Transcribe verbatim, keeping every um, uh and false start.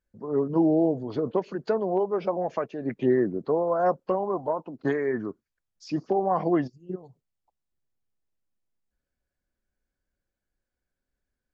no ovo. Se eu estou fritando o ovo, eu jogo uma fatia de queijo. Então, é pão, eu boto queijo. Se for um arrozinho.